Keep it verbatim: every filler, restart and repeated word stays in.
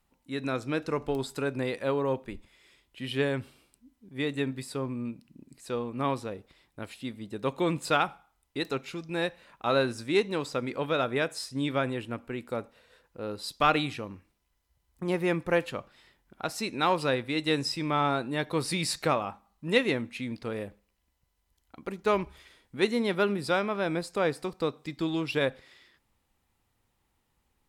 jedna z metropol strednej Európy. Čiže Viedeň by som chcel naozaj navštíviť. A dokonca je to čudné, ale s Viedňou sa mi oveľa viac sníva, než napríklad e, s Parížom. Neviem prečo. Asi naozaj Viedeň si ma nejako získala. Neviem, čím to je. A pritom Viedeň je veľmi zaujímavé mesto aj z tohto titulu, že